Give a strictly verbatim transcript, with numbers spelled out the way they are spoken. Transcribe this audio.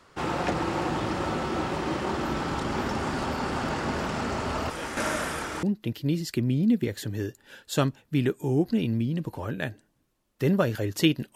Den kinesiske minevirksomhed, som ville åbne en mine på Grønland, den var i realiteten